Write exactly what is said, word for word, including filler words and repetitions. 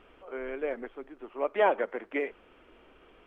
Eh, lei ha messo il dito sulla piaga perché